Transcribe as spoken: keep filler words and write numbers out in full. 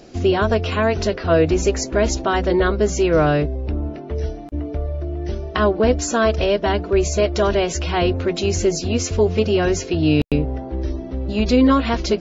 The other character code is expressed by the number zero. Our website airbag reset dot S K produces useful videos for you. You do not have to